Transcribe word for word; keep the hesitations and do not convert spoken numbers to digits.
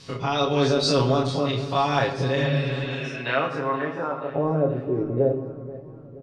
For Pilot Boys episode one twenty-five today. No, they won't make it up.